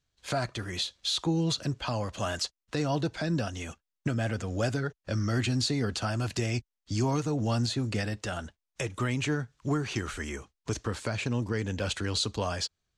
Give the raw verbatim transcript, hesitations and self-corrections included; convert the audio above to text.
Factories, schools, and power plants, they all depend on you. No matter the weather, emergency, or time of day, you're the ones who get it done. At Grainger, we're here for you with professional-grade industrial supplies